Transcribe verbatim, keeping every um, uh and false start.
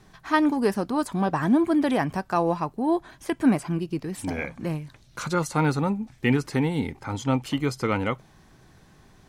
한국에서도 정말 많은 분들이 안타까워하고 슬픔에 잠기기도 했어요. 네. 네. 카자흐스탄에서는 데니스 텐이 단순한 피겨스타가 아니라